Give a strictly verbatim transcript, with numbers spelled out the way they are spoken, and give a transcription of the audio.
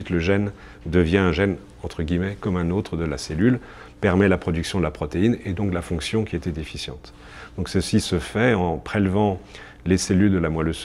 Le gène devient un gène, entre guillemets, comme un autre de la cellule, permet la production de la protéine et donc la fonction qui était déficiente. Donc ceci se fait en prélevant les cellules de la moelle osseuse